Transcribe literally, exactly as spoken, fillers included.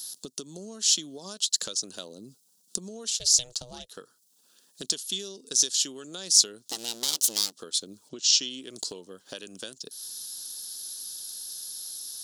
But the more she watched Cousin Helen, the more she seemed to like her, and to feel as if she were nicer than the imaginary person which she and Clover had invented.